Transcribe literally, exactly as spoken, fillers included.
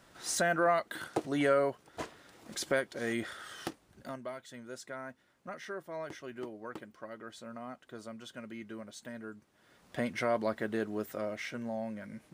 Sandrock Leo. Expect a unboxing of this guy. I'm not sure if I'll actually do a work in progress or not, because I'm just going to be doing a standard paint job like I did with uh, Shenlong and